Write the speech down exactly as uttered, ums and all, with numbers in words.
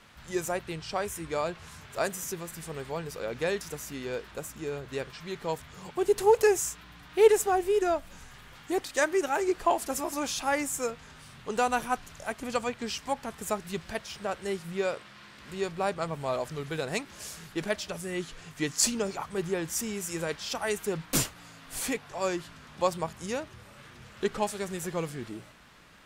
ihr seid denen scheißegal. Das Einzige, was die von euch wollen, ist euer Geld, dass ihr, dass ihr deren Spiel kauft. Und ihr tut es! Jedes Mal wieder! Ihr habt M P drei gekauft, das war so scheiße! Und danach hat Activision auf euch gespuckt, hat gesagt, wir patchen das nicht, wir, wir bleiben einfach mal auf null Bildern hängen. Wir patchen das nicht, wir ziehen euch ab mit D L Cs, ihr seid scheiße, pff, fickt euch. Was macht ihr? Ihr kauft euch das nächste Call of Duty.